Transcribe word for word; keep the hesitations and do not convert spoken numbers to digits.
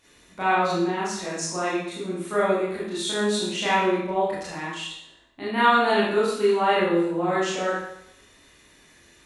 Bows and mastheads gliding to and fro, they could discern some shadowy bulk attached, and now and then a ghostly lighter with a large dark